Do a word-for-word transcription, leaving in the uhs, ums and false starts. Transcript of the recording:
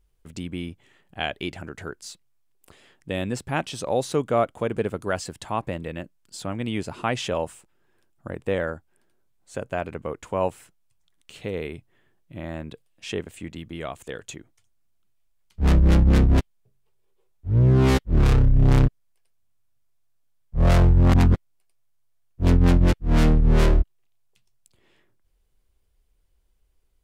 of D B at eight hundred hertz. Then this patch has also got quite a bit of aggressive top end in it, so I'm going to use a high shelf right there, set that at about twelve K, and shave a few dB off there too.